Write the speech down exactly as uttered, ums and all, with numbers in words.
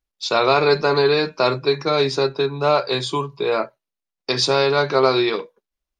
Sagarretan ere tarteka izaten da ezurtea, esaerak hala dio.